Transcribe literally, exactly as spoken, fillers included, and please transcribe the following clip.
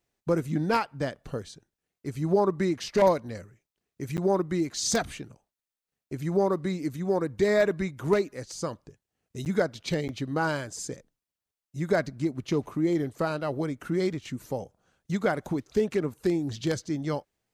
But if you're not that person, if you want to be extraordinary, if you want to be exceptional, if you want to be, if you want to dare to be great at something, then you got to change your mindset. You got to get with your creator and find out what he created you for. You got to quit thinking of things just in your